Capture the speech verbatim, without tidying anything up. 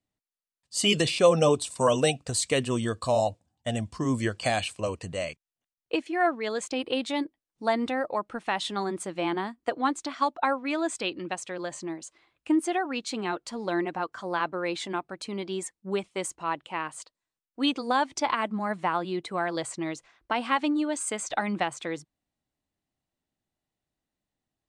See the show notes for a link to schedule your call and improve your cash flow today. If you're a real estate agent, lender, or professional in Savannah that wants to help our real estate investor listeners, consider reaching out to learn about collaboration opportunities with this podcast. We'd love to add more value to our listeners by having you assist our investors